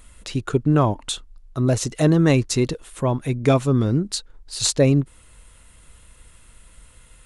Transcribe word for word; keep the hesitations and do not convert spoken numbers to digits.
He could not, unless it emanated from a government sustained